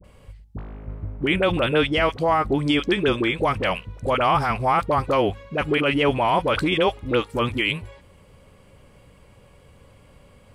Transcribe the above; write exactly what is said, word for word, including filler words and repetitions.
Biển Đông là nơi giao thoa của nhiều tuyến đường biển quan trọng, qua đó hàng hóa toàn cầu, đặc biệt là dầu mỏ và khí đốt được vận chuyển.